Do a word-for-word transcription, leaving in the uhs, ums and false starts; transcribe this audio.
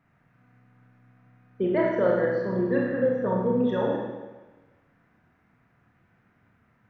Ces personnes sont les deux plus récents dirigeants